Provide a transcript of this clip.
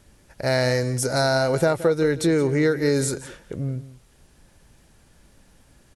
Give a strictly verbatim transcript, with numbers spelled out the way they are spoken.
And uh, without further ado, here is